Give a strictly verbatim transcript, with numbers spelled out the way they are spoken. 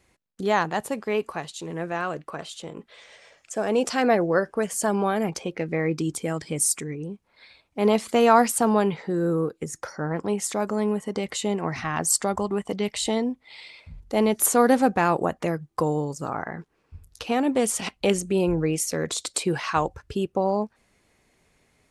Yeah, that's a great question and a valid question. So, anytime I work with someone, I take a very detailed history. And if they are someone who is currently struggling with addiction or has struggled with addiction, then it's sort of about what their goals are. Cannabis h- is being researched to help people